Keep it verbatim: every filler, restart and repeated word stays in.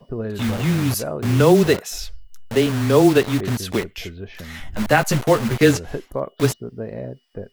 use know this. They know that you can switch, and that's important because with that they add that